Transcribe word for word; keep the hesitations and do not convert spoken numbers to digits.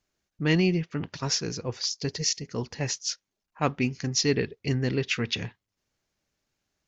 Many different classes of statistical tests have been considered in the literature.